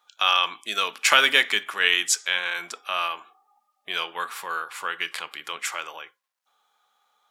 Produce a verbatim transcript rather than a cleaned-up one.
um, you know, try to get good grades and, um, you know, work for, for a good company. Don't try to like